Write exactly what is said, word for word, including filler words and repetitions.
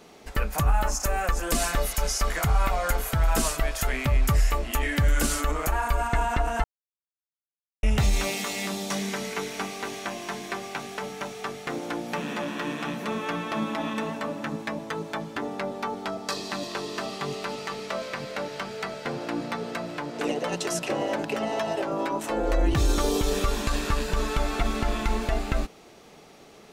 The past has left a scar, a frown between you and me. And I just can't get over you.